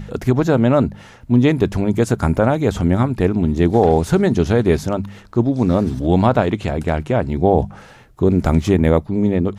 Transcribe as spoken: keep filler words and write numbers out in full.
어떻게 보자면은 문재인 대통령께서 간단하게 소명하면 될 문제고 서면 조사에 대해서는 그 부분은 무엄하다 이렇게 이야기할 게 아니고 그건 당시에 내가 국민의